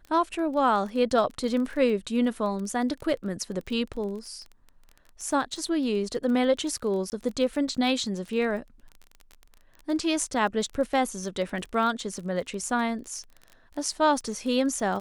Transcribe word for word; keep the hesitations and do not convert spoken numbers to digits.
After a while he adopted improved uniforms and equipments for the pupils, such as were used at the military schools of the different nations of Europe. And he established professors of different branches of military science as fast as he himself